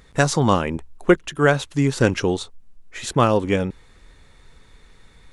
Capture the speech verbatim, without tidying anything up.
Facile mind, quick to grasp the essentials. She smiled again.